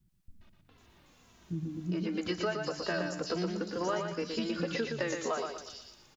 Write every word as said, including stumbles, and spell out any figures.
Я тебе дизлайк поставил, потому что ты лайкаешь, я не хочу ставить лайк.